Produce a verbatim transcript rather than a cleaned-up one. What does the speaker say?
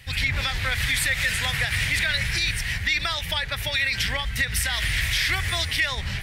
We'll keep him up for a few seconds longer. He's going to eat the Malphite before getting dropped himself. Triple kill